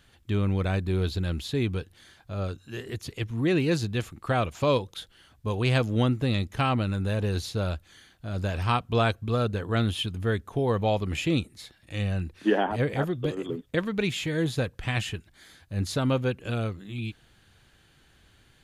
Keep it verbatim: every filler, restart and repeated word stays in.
doing what I do as an M C. But uh, it's it really is a different crowd of folks. But we have one thing in common, and that is uh, uh, that hot black blood that runs to the very core of all the machines. And yeah, everybody absolutely. everybody shares that passion, and some of it. Uh,